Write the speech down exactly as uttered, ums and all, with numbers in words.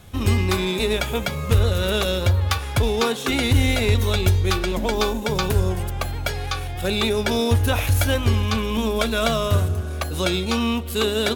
يحبه هو شي ظل بالعمر، خلي يموت احسن ولا ظل ينتظر